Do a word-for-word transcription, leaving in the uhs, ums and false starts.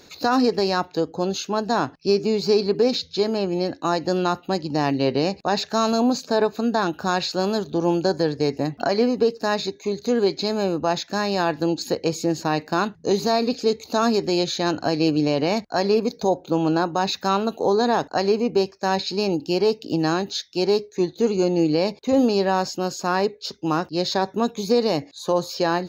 Kütahya'da yaptığı konuşmada yedi yüz elli beş cemevinin aydınlatma giderleri başkanlığımız tarafından karşılanır durumdadır dedi. Alevi Bektaşi Kültür ve Cemevi Başkan Yardımcısı Esin Saykan, özellikle Kütahya'da yaşayan Alevilere, Alevi toplumuna başkanlık olarak Alevi Bektaşiliğin gerek inanç, gerek kültür yönüyle tüm mirasına sahip çıkmak, yaşatmak üzere sosyal,